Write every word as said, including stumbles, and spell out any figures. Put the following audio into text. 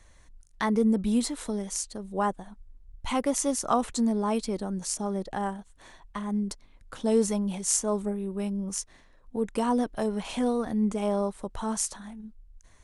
And in the beautifulest of weather, Pegasus often alighted on the solid earth, and, closing his silvery wings, would gallop over hill and dale for pastime.